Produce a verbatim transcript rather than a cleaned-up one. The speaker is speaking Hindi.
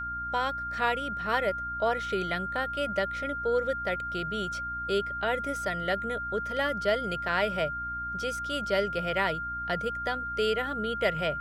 पाक खाड़ी भारत और श्रीलंका के दक्षिण पूर्व तट के बीच एक अर्ध संलग्न उथला जल निकाय है, जिसकी जल गहराई अधिकतम तेरह मीटर है।